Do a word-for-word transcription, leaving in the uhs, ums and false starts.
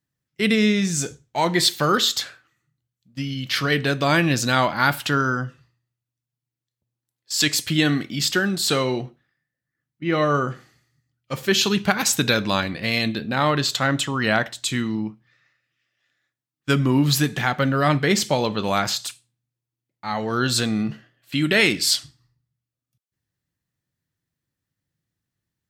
It is August first. The trade deadline is now after six p.m. Eastern, so we are officially past the deadline, and now it is time to react to the moves that happened around baseball over the last hours and few days.